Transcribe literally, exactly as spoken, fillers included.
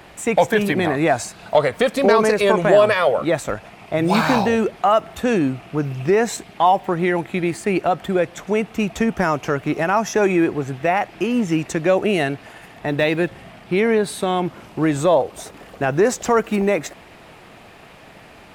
sixty minutes, yes. Okay, fifty mounts in one hour. Yes, sir. And wow. you can do up to, with this offer here on Q V C, up to a twenty-two pound turkey. And I'll show you it was that easy to go in. And David, here is some results. Now this turkey next